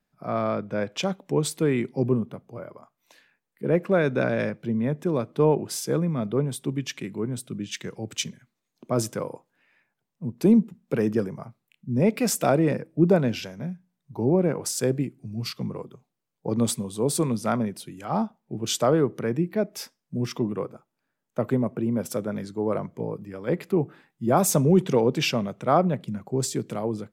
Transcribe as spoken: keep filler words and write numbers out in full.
a, da je čak postoji obrnuta pojava. Rekla je da je primijetila to u selima Donjostubičke i Gornjostubičke općine. Pazite ovo. U tim predjelima neke starije udane žene govore o sebi u muškom rodu. Odnosno uz osobnu zamjenicu ja uvrštavaju predikat muškog roda. Tako ima primjer, sada ne izgovaram po dijalektu. Ja sam ujutro otišao na travnjak i nakosio travu za